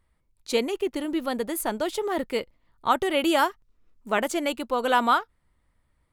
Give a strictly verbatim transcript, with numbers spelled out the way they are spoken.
சென்னைக்கு திரும்பி வந்தது சந்தோஷமா இருக்கு. ஆட்டோ ரெடியா? வட சென்னைக்கு போகலாமா?